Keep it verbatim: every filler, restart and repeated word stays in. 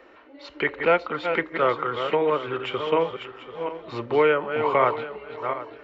спектакль спектакль соло для часов с боем ухады